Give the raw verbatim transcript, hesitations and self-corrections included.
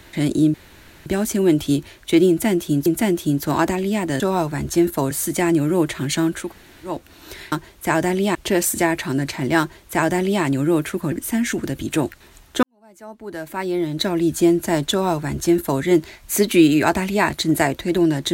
因标签问题决定暂停暂停从澳大利亚的周二晚间否四家牛肉厂商出口肉。在澳大利亚，这四家厂的产量在澳大利亚牛肉出口三十五的比重。中国外交部的发言人赵立坚在周二晚间否认此举与澳大利亚正在推动的